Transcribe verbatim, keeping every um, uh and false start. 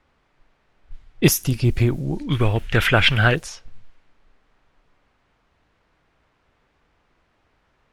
Ist die G P U überhaupt der Flaschenhals?